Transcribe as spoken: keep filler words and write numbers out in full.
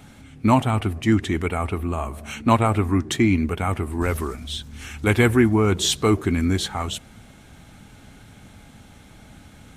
Not out of duty, but out of love. Not out of routine, but out of reverence. Let every word spoken in this house